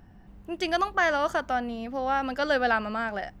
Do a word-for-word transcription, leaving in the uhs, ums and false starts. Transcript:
จริงๆก็ต้องไปแล้วค่ะตอนนี้เพราะว่ามันก็เลยเวลามามากแหละ